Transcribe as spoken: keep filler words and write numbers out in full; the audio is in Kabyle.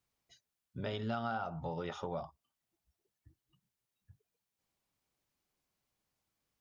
Ma yella aɛebbuḍ yexwa.